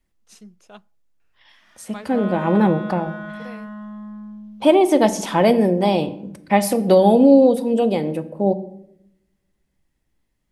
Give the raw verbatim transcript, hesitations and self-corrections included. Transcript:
진짜. 말, 색깔 이거 아무나 못 가. 그래. 페레즈 같이 잘했는데 갈수록 너무 성적이 안 좋고